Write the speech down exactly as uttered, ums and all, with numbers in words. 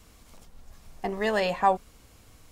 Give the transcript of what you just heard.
and really how